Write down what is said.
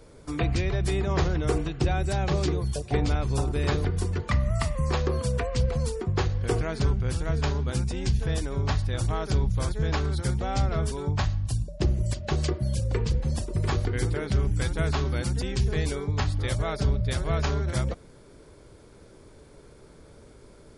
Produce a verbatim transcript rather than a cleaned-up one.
بگیر بیرونم دو جزاویو که نوبیو Petrazo, petrazo, bantifenos, terrazo, fors penos, que parago. Petrazo, petrazo, bantifenos, terrazo, terrazo, que